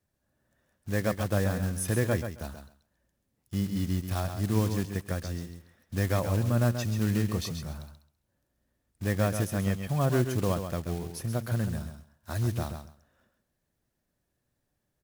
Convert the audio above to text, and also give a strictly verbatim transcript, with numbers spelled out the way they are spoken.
내가 받아야 하는 세례가 있다. 이 일이 다 이루어질 때까지 내가 얼마나 짓눌릴 것인가. 내가 세상에 평화를 주러 왔다고 생각하느냐? 아니다.